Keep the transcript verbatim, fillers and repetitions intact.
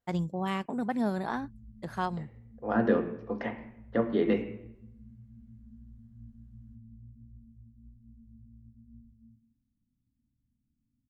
gia đình qua cũng đừng bất ngờ nữa, được không? Quá được, ok, chốt vậy đi.